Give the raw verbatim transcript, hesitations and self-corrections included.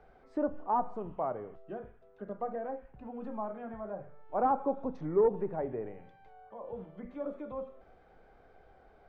सिर्फ आप सुन पा रहे हो। यार कटप्पा कह रहा है कि वो मुझे मारने आने वाला है और आपको कुछ लोग दिखाई दे रहे हैं, विक्की और उसके दोस्त।